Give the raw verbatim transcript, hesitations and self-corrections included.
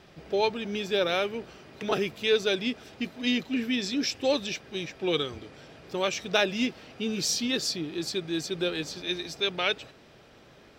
Pobre, miserável, com uma riqueza ali e, e com os vizinhos todos explorando. Então acho que dali inicia-se esse, esse, esse, esse debate.